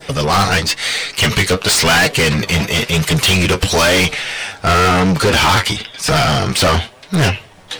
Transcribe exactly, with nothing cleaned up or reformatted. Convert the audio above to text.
the lines can pick up the slack and, and, and continue to play um, good hockey. So, um, so yeah.